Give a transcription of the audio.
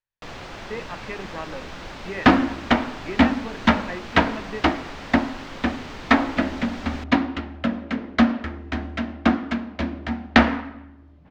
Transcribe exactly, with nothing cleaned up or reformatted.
ते अखेर झालं. येस, गेल्याच वर्षी आय पी एल मध्ये